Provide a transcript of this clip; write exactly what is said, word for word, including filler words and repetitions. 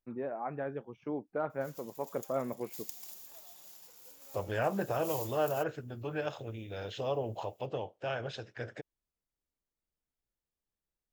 عندي عندي عايز يخشوه وبتاع فاهم، فبفكر فعلا اخشه. طب يا عم تعالى، والله انا عارف ان الدنيا اخر الشهر ومخبطه وبتاع، يا باشا كانت